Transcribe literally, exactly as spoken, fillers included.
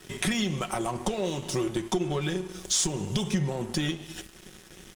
Les crimes à l'encontre des Congolais sont documentés